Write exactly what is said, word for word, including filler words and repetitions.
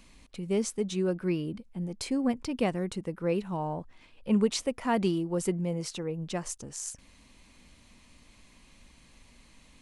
To this the Jew agreed, and the two went together to the great hall, in which the Kadi was administering justice.